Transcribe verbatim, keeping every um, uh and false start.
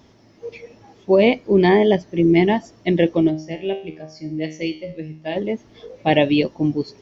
Fue una de las primeras en reconocer la aplicación de aceites vegetales para biocombustión.